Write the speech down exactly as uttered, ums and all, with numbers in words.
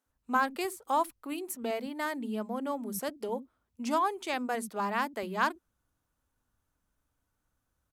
માર્કેસ of ક્વીન્સબેરીના નિયમોનો મુસદ્દો John chambers દ્વારા તૈયાર